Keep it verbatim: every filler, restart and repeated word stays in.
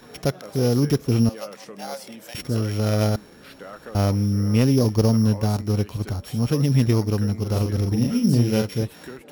Tak, ludzie, którzy że e, mieli ogromny dar do rekrutacji. Może nie mieli ogromnego daru do robienia innych rzeczy,